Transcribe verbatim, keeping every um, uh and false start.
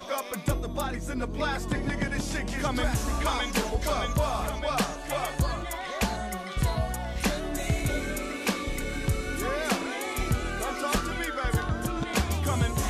up and dump the bodies in the plastic, nigga, this shit gets coming, coming, coming, coming, coming, coming. Yeah, don't talk to me, baby. Coming,